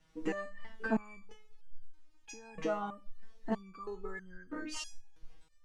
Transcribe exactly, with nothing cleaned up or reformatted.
the Kard, Geodon, and Goulburn rivers.